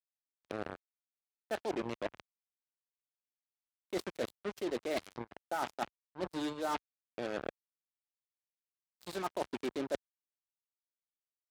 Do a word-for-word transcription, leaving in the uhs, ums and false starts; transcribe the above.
Capire l'universo. Che è successo? Succede che Tata Mozilla eh, si sono accorti che i tentativi